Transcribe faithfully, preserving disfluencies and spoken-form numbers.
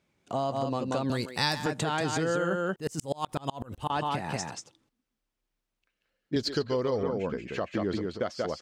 of the Montgomery, Montgomery Advertiser. Advertiser. This is the Locked On Auburn podcast. It's, it's Kubota Orange Day. Shop the year's best